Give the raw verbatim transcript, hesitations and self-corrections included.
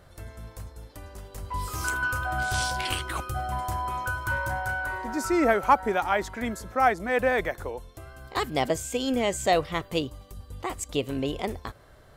Did you see how happy that ice cream surprise made her, Gecko? I've never seen her so happy. That's given me an